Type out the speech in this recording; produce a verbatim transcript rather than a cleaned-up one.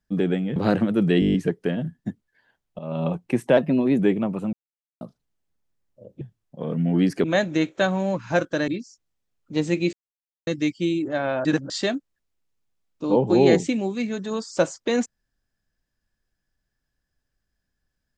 दे देंगे, बारे में तो दे ही सकते हैं। अ, किस टाइप की मूवीज देखना पसंद करते हैं? और मूवीज के मैं देखता हूँ हर तरह की, जैसे कि मैंने देखी अ, दृश्यम। तो ओहो। कोई ऐसी मूवी हो जो सस्पेंस